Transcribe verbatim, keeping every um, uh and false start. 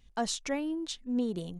A strange meeting.